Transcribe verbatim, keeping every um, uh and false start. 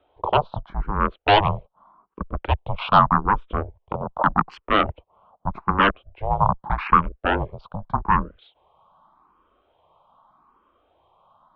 The Constitution is body, the protective shield of wisdom and the public spirit, which were not duly appreciated by his contemporaries.